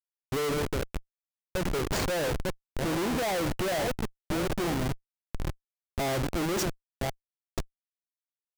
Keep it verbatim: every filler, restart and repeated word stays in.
you guys get uh, in this